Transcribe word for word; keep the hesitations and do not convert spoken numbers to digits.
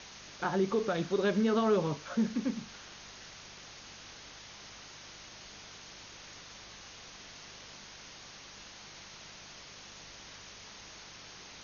Ah les copains, il faudrait venir dans l'Europe.